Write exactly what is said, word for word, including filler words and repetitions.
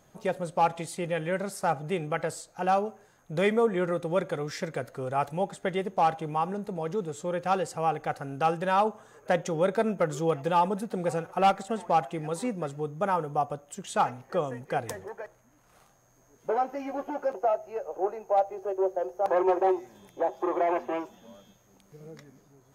यथ मज party senior leader Saifuddin बटस अलाव दोयमो लीडर तो वर्करों शिरकत कर अत मौके पे पार्टी मामलन तो मौजूद सूरत हाल हवाले कथन दल दिनाव तत वर्करन पर जोर दिन आमुद तम गसन इलाकस मज पार्टी मजीद मजबूत बनाने बापत सुखसान काम करें। Ruling party